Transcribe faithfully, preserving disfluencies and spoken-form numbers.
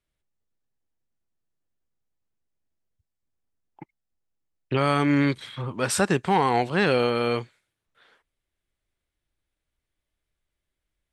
Euh, pff, bah ça dépend, hein. En vrai, euh,